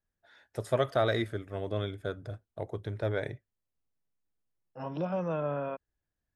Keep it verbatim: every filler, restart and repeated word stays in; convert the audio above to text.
انت اتفرجت على ايه في رمضان اللي فات ده، او كنت متابع ايه؟ والله انا